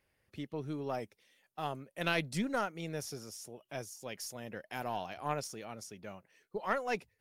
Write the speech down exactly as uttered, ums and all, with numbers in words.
people who like, um, and I do not mean this as a sl- as like slander at all. I honestly, honestly don't. Who aren't like